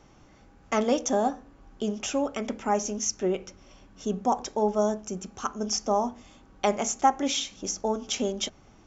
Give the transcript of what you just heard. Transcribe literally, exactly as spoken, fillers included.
and later in true enterprising spirit he bought over the department store and established his own chain